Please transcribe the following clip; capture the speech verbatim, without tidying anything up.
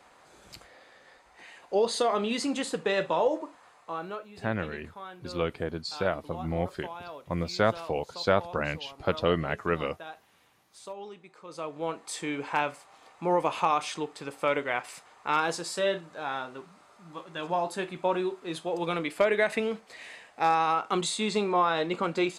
Also, I'm using just a bare bulb. I'm not using Tannery kind is located south uh, of Moorfield, on the South Fork, South Branch, Potomac River. Like solely because I want to have more of a harsh look to the photograph. Uh, as I said, uh, the, the wild turkey body is what we're going to be photographing. Uh, I'm just using my Nikon D